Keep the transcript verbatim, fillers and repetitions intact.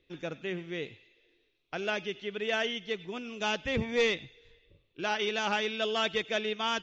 करते हुए, अल्लाह के किबरियाई के गुण गाते हुए, ला इलाहा इल्लल्लाह के कलिमात